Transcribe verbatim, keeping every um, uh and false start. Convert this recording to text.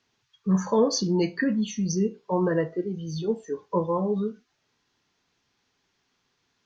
En France, il n'est que diffusé en à la télévision sur Orange.